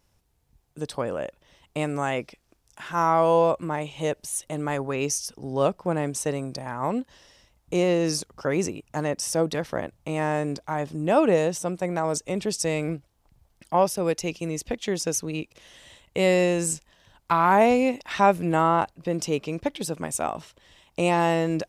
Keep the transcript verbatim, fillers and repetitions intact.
the toilet and like how my hips and my waist look when I'm sitting down is crazy, and it's so different. And I've noticed something that was interesting also with taking these pictures this week is I have not been taking pictures of myself. And